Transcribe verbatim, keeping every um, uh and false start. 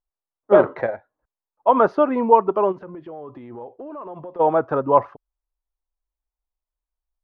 Perché? Ho messo Rimworld per un semplice motivo. Uno, non potevo mettere Dwarf